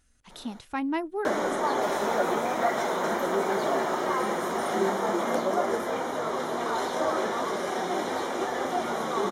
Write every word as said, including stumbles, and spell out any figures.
I can't find my words.